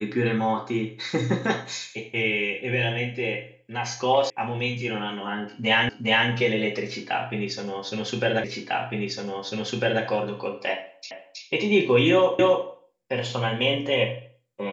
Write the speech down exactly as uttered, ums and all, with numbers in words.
e più remoti e, e, e veramente nascosti, a momenti non hanno anche, neanche, neanche l'elettricità, quindi sono, sono super d'accordo, quindi sono, sono super d'accordo con te. E ti dico, io, io personalmente eh,